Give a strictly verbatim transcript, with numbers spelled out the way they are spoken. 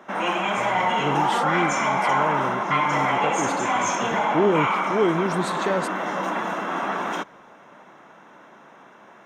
Вовлечены эмоционально вот не, не до такой степени, что ой, ой, нужно сейчас